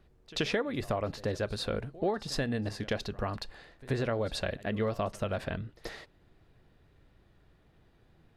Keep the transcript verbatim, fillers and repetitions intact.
To share what you thought on today's episode, or to send in a suggested prompt, visit our website at your thoughts dot f m.